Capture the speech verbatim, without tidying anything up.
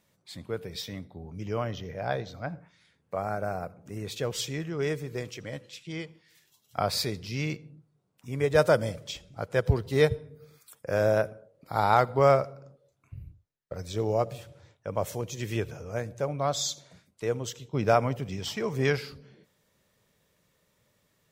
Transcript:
cinquenta e cinco milhões de reais, não é? Para este auxílio, evidentemente que acedi imediatamente, até porque é, a água, para dizer o óbvio, é uma fonte de vida, não é? Então nós temos que cuidar muito disso. E eu vejo